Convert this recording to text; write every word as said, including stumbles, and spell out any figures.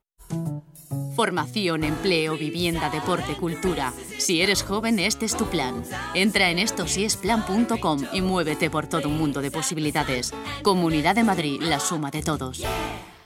Formación, empleo, vivienda, deporte, cultura. Si eres joven, este es tu plan. Entra en esto si es plan punto com y muévete por todo un mundo de posibilidades. Comunidad de Madrid, la suma de todos.